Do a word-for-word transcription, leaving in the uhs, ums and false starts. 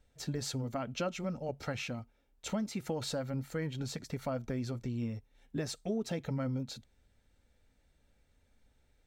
to listen without judgment or pressure, twenty-four seven, three hundred sixty-five days of the year. Let's all take a moment to